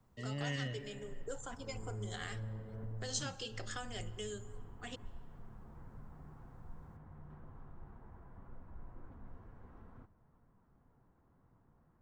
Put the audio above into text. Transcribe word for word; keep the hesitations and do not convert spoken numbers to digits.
อืเราก็ทำเป็นเมมนูด้วยความที่เป็นคนเหนือก็จะชอบกินกับข้าวเหนือนิดนึงบางที